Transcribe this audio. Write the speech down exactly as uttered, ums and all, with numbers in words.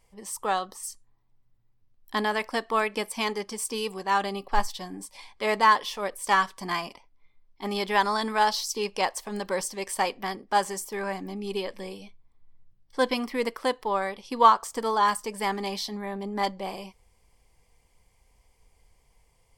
Scrubs. Another clipboard gets handed to Steve without any questions. They're that short-staffed tonight. And the adrenaline rush Steve gets from the burst of excitement buzzes through him immediately. Flipping through the clipboard, he walks to the last examination room in medbay.